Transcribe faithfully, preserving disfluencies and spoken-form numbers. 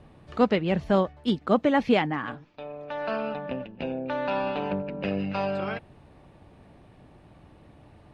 COPE Bierzo y COPE Laciana.